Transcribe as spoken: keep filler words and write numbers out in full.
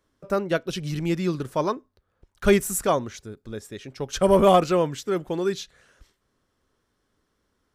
Zaten yaklaşık yirmi yedi yıldır falan kayıtsız kalmıştı PlayStation. Çok çaba harcamamıştı ve bu konuda hiç